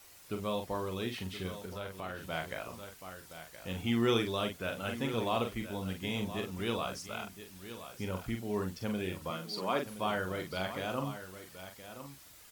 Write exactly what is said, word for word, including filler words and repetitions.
develop our relationship as I fired back at him. And he really liked that. And I think a lot of people in the game didn't realize that. You know, people were intimidated by him. So I'd fire right back at him.